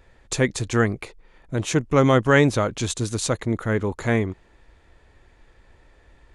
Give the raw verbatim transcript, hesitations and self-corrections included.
take to drink, and should blow my brains out just as the second cradle came.